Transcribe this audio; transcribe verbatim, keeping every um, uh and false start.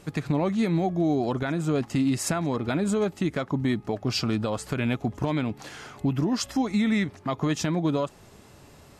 Tehnologije mogu organizovati i samoorganizovati kako bi pokušali da ostvare neku promenu u društvu ili, ako već ne mogu da ostvare